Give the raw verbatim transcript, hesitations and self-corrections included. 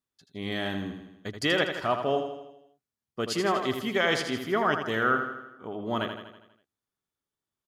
and I did a couple. But you know, if you guys, if you aren't there, want to